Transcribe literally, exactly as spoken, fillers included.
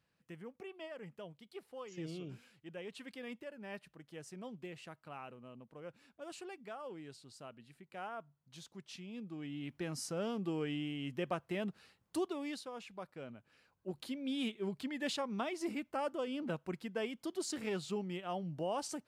Teve um primeiro, então, o que que foi Sim. isso? E daí eu tive que ir na internet, porque assim, não deixa claro no, no programa. Mas eu acho legal isso, sabe? De ficar discutindo e pensando e debatendo. Tudo isso eu acho bacana. O que, me, o que me deixa mais irritado ainda, porque daí tudo se resume a um bosta